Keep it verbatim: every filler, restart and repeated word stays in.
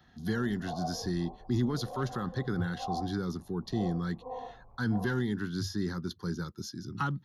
very interested to see. I mean, he was a first-round pick of the Nationals in two thousand fourteen. Like, I'm very interested to see how this plays out this season. I'm